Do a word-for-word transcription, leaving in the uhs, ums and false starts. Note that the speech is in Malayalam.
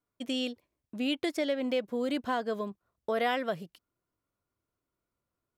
വീട്ടുചെലവിന്റെ ഭൂരിഭാഗവും ഒരാൾ വഹിക്കും.